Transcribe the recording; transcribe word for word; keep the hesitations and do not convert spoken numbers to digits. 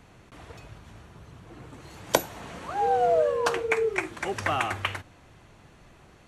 Opa!